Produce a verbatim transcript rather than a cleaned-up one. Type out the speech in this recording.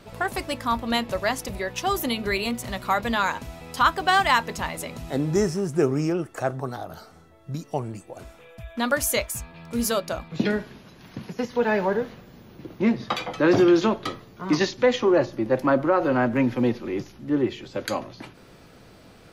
perfectly complement the rest of your chosen ingredients in a carbonara. Talk about appetizing. And this is the real carbonara, the only one. Number six, risotto. Monsieur, is this what I ordered? Yes, that is a risotto. Oh. It's a special recipe that my brother and I bring from Italy. It's delicious, I promise.